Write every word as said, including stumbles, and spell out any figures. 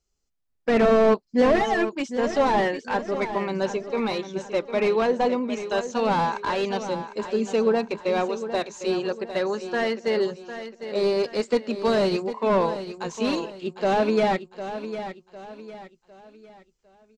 Pero le voy a dar un vistazo a, a tu recomendación que me dijiste, pero igual dale un vistazo a, a Innocent. Estoy segura que te va a gustar. Si lo que te gusta es el eh, este tipo de dibujo así y todavía